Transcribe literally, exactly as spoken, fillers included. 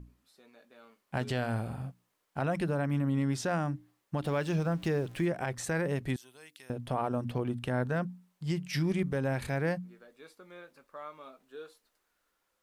عجب. الان که دارم اینو می‌نویسم متوجه شدم که توی اکثر اپیزودهایی که تا الان تولید کردم یه جوری بالاخره